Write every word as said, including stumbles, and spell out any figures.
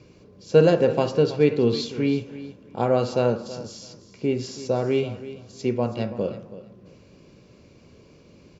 select the fastest way to Sri Arasakesari Sivan Temple.